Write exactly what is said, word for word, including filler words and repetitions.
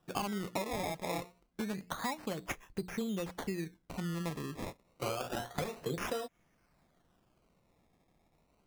any oil or even conflict between those two communities. Uh, I don't think so.